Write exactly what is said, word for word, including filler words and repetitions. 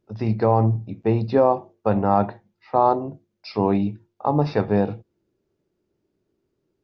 ddigon i beidio bynnag rhan trwy am y llyfr.